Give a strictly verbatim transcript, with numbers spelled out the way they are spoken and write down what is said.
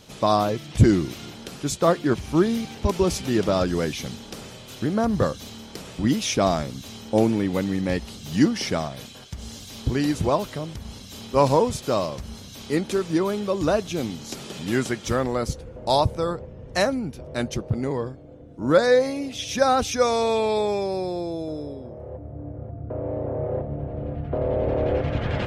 five two to start your free publicity evaluation. Remember, we shine only when we make you shine. Please welcome the host of Interviewing the Legends, music journalist, author, and entrepreneur, Ray Shasho.